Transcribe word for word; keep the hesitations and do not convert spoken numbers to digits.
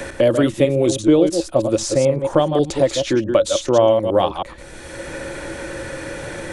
Everything was built of the same crumble-textured but strong rock.